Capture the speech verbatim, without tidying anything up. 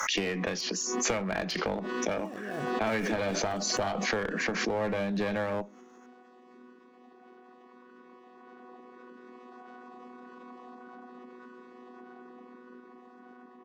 kid that's just so magical. So I always had a soft spot for, for Florida in general.